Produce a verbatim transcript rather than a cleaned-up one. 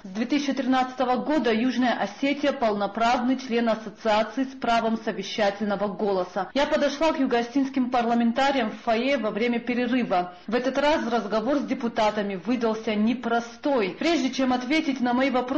С две тысячи тринадцатого года Южная Осетия полноправный член ассоциации с правом совещательного голоса. Я подошла к югоосетинским парламентариям в фойе во время перерыва. В этот раз разговор с депутатами выдался непростой. Прежде чем ответить на мои вопросы,